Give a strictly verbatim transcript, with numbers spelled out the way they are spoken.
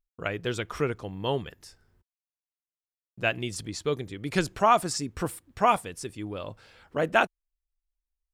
right? There's a critical moment that needs to be spoken to, because prophecy, prof- prophets, if you will, right? That